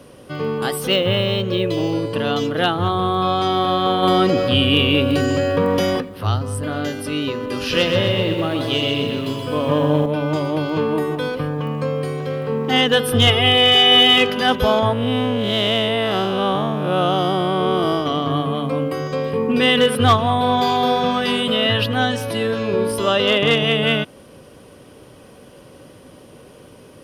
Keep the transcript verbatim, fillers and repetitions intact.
Осенним утром ранним возроди в душе моей любовь. Этот снег напомнил белизной и нежностью своей.